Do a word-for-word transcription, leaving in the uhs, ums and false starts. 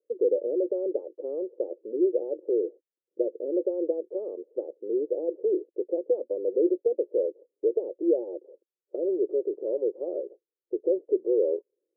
Go to amazon.com slash news ad free. That's amazon.com slash news ad free to catch up on the latest episodes without the ads. Finding your perfect home was hard, but thanks to Burrow,